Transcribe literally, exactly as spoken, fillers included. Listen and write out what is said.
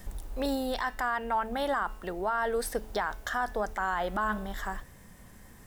มีอาการนอนไม่หลับหรือว่ารู้สึกอยากฆ่าตัวตายบ้างไหมคะ